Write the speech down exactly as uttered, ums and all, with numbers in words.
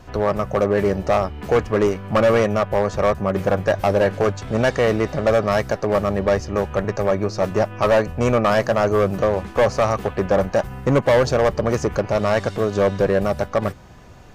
ತ್ವವನ್ನ ಕೊಡಬೇಡಿ ಅಂತ ಕೋಚ್ ಬಳಿ ಮನವಿಯನ್ನ ಪವನ್ ಶರಾವತ್ ಮಾಡಿದ್ದರಂತೆ. ಆದರೆ ಕೋಚ್, ನಿನ್ನ ಕೈಯಲ್ಲಿ ತಂಡದ ನಾಯಕತ್ವವನ್ನು ನಿಭಾಯಿಸಲು ಖಂಡಿತವಾಗಿಯೂ ಸಾಧ್ಯ, ಹಾಗಾಗಿ ನೀನು ನಾಯಕನಾಗುವಂತ ಪ್ರೋತ್ಸಾಹ ಕೊಟ್ಟಿದ್ದರಂತೆ. ಇನ್ನು ಪವನ್ ಶರಾವತ್ ತಮಗೆ ಸಿಕ್ಕಂತಹ ನಾಯಕತ್ವದ ಜವಾಬ್ದಾರಿಯನ್ನ ತಕ್ಕ